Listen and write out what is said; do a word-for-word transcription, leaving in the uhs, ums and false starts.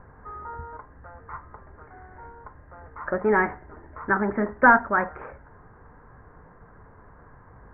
Because, you know, nothing so stuck like